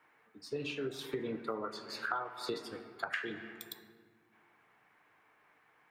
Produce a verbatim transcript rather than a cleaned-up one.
Vincentius feeling towards his half-sister Catherine.